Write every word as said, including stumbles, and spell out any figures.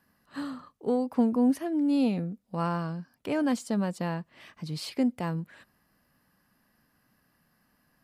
오공공삼 님, 와, 깨어나시자마자 아주 식은땀